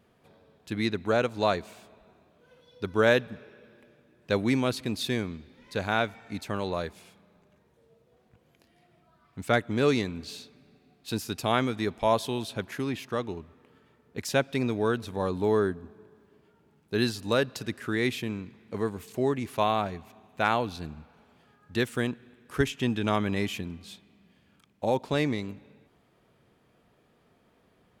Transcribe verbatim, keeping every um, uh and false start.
to be the bread of life, the bread that we must consume to have eternal life. In fact, millions since the time of the apostles have truly struggled, accepting the words of our Lord that has led to the creation of over forty-five thousand different Christian denominations, all claiming